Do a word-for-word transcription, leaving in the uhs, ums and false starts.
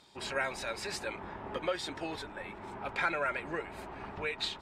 surround sound system, but most importantly, a panoramic roof, which